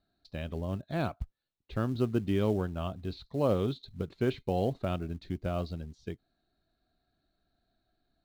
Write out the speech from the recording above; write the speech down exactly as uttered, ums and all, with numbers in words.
standalone app. Terms of the deal were not disclosed, but Fishbowl, founded in two thousand six,